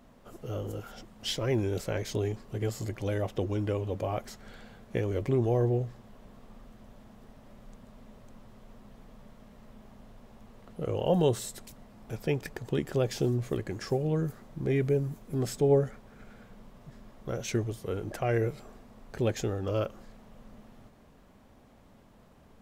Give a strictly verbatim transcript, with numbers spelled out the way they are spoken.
uh, shininess, actually. I guess it's the glare off the window of the box. And we have blue marble. So almost, I think the complete collection for the controller may have been in the store. Not sure if it was the entire collection or not.